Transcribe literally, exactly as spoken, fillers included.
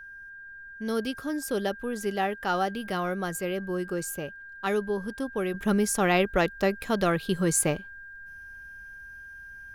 নদীখন ছোলাপুৰ জিলাৰ কাৱাদি গাঁৱৰ মাজেৰে বৈ গৈছে আৰু বহুতো পৰিভ্ৰমী চৰাইৰ প্ৰত্যক্ষদৰ্শী হৈছে।